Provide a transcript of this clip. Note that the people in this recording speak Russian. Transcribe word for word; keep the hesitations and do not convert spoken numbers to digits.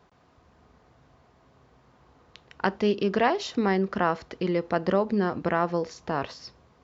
а ты играешь в minecraft или подробно бравл старс